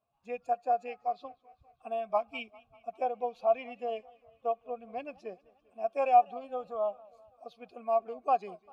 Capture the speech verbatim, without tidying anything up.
જે ચર્ચા છે એ કરશું અને બાકી અત્યારે બહુ સારી રીતે ડૉક્ટરોની મહેનત છે અને અત્યારે આપ જોઈ રહ્યો છો હોસ્પિટલમાં આપણે ઊભા છીએ